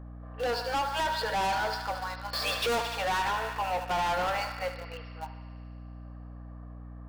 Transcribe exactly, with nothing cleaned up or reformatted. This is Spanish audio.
Los no clausurados, como hemos dicho, quedaron como paradores de turismo.